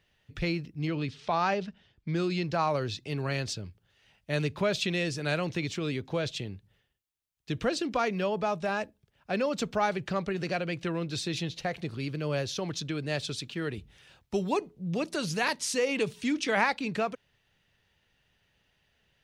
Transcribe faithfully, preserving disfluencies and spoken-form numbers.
paid nearly five million dollars in ransom. And the question is, and I don't think it's really a question, did President Biden know about that? I know it's a private company. They got to make their own decisions technically, even though it has so much to do with national security. But what, what does that say to future hacking companies?